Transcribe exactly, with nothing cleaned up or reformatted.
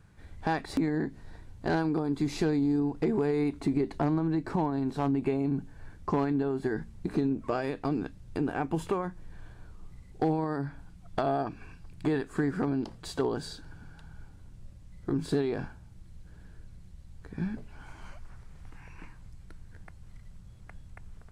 hacks here, and I'm going to show you a way to get unlimited coins on the game Coindozer. You can buy it on the, in the Apple Store, or uh, get it free from Stolas, from Cydia. Okay.